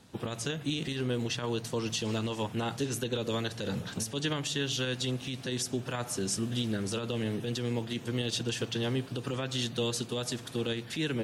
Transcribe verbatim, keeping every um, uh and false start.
pracy i firmy musiały tworzyć się na nowo na tych zdegradowanych terenach. Spodziewam się, że dzięki tej współpracy z Lublinem, z Radomiem będziemy mogli wymieniać się doświadczeniami, doprowadzić do sytuacji, w której firmy